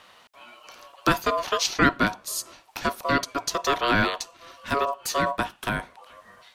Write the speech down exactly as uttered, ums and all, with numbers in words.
Beth yn Rhys Roberts, cyfnod y Tuduriaid, Helen T Becker.